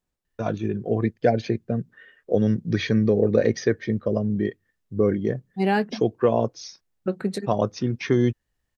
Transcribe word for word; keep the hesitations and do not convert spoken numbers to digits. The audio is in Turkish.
tercih edelim. Ohrid gerçekten onun dışında orada exception kalan bir bölge. Merak et, Çok rahat bakacağım. tatil köyü